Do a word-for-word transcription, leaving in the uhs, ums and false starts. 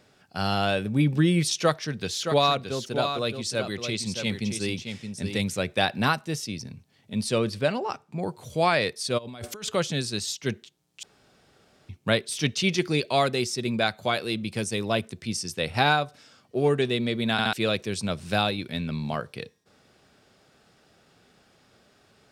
Uh, we restructured the squad, built it up. Like you said, we were chasing Champions League and things like that. Not this season. And so it's been a lot more quiet. So my first question is, is strat- right? Strategically, are they sitting back quietly because they like the pieces they have? Or do they maybe not feel like there's enough value in the market?